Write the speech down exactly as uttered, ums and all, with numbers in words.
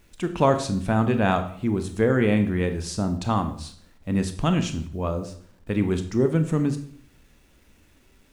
Mister Clarkson found it out. He was very angry at his son Thomas, and his punishment was that he was driven from his